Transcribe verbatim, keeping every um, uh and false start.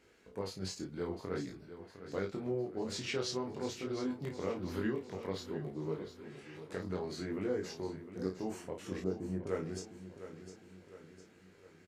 опасности для Украины. Поэтому он сейчас вам просто говорит неправду, врет, по-простому говоря, когда он заявляет, что он готов обсуждать нейтральность